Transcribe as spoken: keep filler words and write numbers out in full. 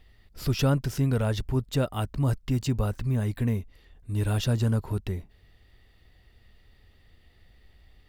सुशांत सिंग राजपूतच्या आत्महत्येची बातमी ऐकणे निराशाजनक होते.